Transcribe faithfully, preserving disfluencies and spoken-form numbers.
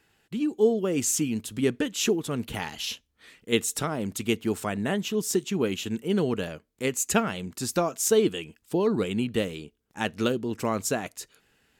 Do you always seem to be a bit short on cash? It's time to get your financial situation in order. It's time to start saving for a rainy day. At Global Transact,